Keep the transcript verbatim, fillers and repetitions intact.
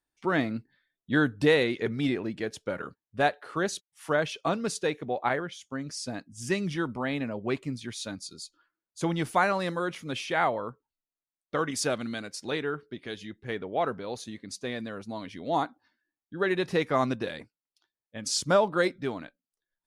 spring, your day immediately gets better. That crisp, fresh, unmistakable Irish Spring scent zings your brain and awakens your senses. So when you finally emerge from the shower thirty-seven minutes later, because you pay the water bill so you can stay in there as long as you want, you're ready to take on the day and smell great doing it.